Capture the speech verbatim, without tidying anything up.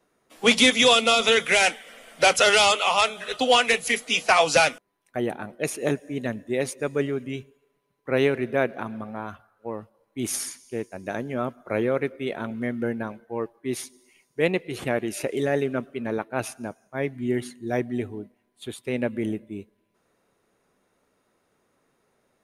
we give you another grant that's around two hundred fifty thousand. Kaya ang S L P ng D S W D, prioridad ang mga four Ps. Kaya tandaan nyo, ha, priority ang member ng four Ps beneficiary sa ilalim ng pinalakas na five years livelihood sustainability